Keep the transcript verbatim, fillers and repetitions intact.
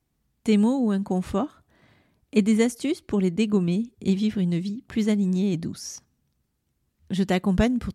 des maux ou inconforts, et des astuces pour les dégommer et vivre une vie plus alignée et douce. Je t'accompagne pour